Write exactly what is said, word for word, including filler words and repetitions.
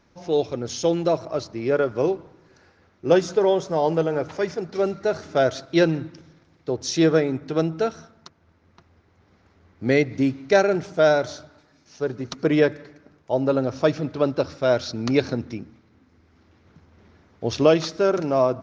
volgende Sondag as die Here wil. Luister ons na Handelinge vyfentwintig vers een tot sewe-en-twintig met die kernvers vir die preek Handelinge vyfentwintig vers negentien. Ons luister na